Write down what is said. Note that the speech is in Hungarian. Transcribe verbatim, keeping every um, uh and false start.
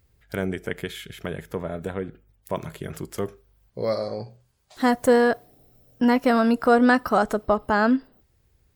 rendítek, és, és megyek tovább, de hogy vannak ilyen cuccok. Wow. Hát nekem, amikor meghalt a papám,